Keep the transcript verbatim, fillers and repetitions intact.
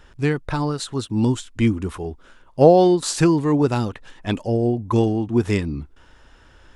Their palace was most beautiful, all silver without and all gold within.